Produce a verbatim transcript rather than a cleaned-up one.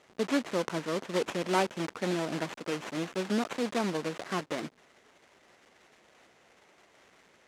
The jigsaw puzzle to which he had likened criminal investigations was not so jumbled as it had been.